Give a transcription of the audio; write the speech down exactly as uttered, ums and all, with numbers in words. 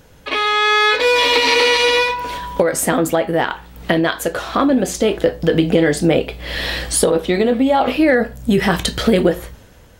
or it sounds like that. And that's a common mistake that, that beginners make. So if you're gonna be out here, you have to play with